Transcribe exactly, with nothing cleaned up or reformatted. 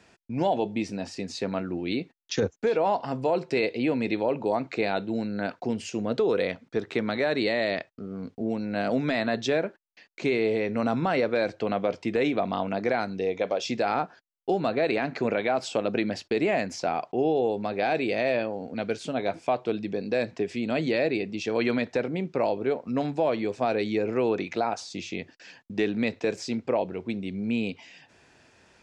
nuovo business insieme a lui. Certo. Però a volte io mi rivolgo anche ad un consumatore, perché magari è um, un, un manager che non ha mai aperto una partita I V A ma ha una grande capacità, o magari anche un ragazzo alla prima esperienza, o magari è una persona che ha fatto il dipendente fino a ieri e dice voglio mettermi in proprio, non voglio fare gli errori classici del mettersi in proprio, quindi mi